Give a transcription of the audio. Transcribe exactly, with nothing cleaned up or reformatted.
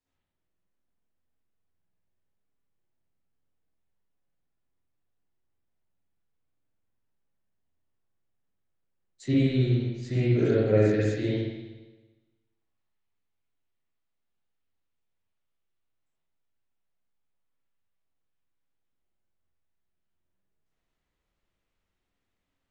Sí, sí, pues al parecer sí.